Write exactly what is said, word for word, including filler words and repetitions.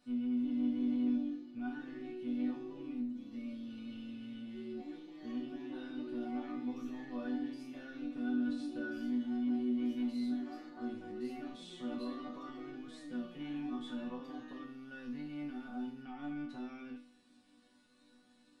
مالك يوم الدين إياك نعبد وإياك نستعين اهدنا الصراط المستقيم صراط الذين أنعمت عليهم